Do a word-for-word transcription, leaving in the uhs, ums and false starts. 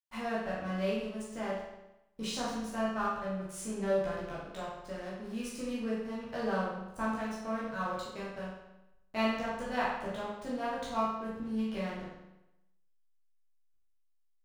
heard that my lady was dead, he shut himself up and would see nobody but the doctor, who used to be with him alone, sometimes for an hour together. And after that the doctor never talked with me again.